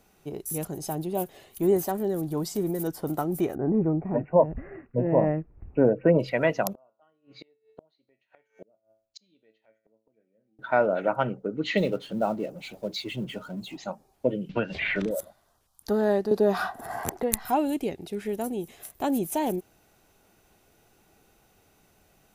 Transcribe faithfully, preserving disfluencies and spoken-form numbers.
也也很像，就像有点像是那种游戏里面的存档点的那种感觉。没错，没错，是。所以你前面讲到，当一些东西被拆除了，记忆被拆除了，或者人离开了，然后你回不去那个存档点的时候，其实你是很沮丧，或者你会很失落的。对对对对，还有一个点就是，当你当你再